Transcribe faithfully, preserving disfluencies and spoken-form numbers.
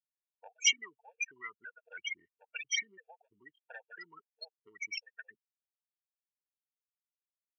Получили уклончивые ответы врачей. По причине могут быть проблемы с почечниками.